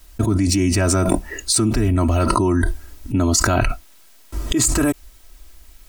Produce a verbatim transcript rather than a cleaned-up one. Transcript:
کو دیجیے اجازت. سنتے رہنا بھارت گولڈ. نمسکار. اس طرح